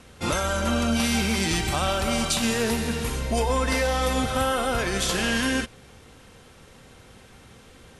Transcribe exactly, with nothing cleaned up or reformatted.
满一派遣，我两海是。